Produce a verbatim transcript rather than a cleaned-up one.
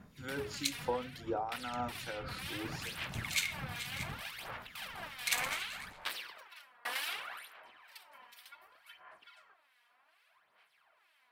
wird sie von Diana verstoßen.